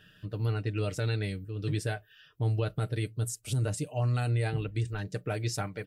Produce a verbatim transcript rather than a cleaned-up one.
teman nanti di luar sana nih untuk bisa membuat materi presentasi online yang lebih nancep lagi sampai